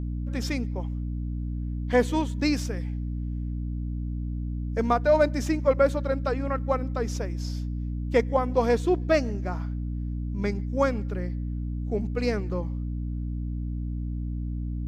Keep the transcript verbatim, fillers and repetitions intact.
veinticinco, Jesús dice en Mateo veinticinco, el verso treinta y uno al cuarenta y seis, que cuando Jesús venga me encuentre cumpliendo